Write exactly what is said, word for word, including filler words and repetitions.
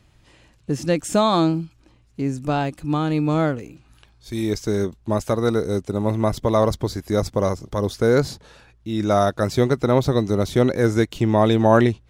This next song is by Kamani Marley. Sí, este, más tarde eh, tenemos más palabras positivas para, para ustedes. Y la canción que tenemos a continuación es de Kimani Marley.